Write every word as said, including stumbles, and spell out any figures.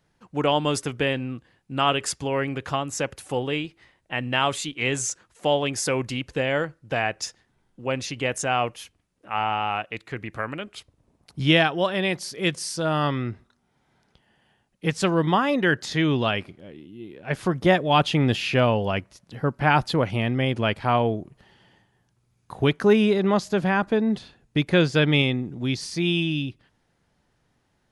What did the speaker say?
would almost have been not exploring the concept fully, and now she is falling so deep there that when she gets out, uh, it could be permanent. Yeah, well, and it's it's um, it's a reminder too. Like, I forget watching the show, like her path to a handmaid, like how quickly it must have happened. Because I mean, we see